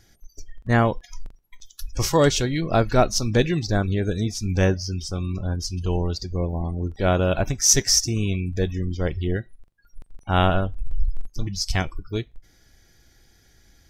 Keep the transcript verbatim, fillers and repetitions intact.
Now, before I show you, I've got some bedrooms down here that need some beds and some and some doors to go along. We've got, uh, I think, sixteen bedrooms right here. Uh, let me just count quickly.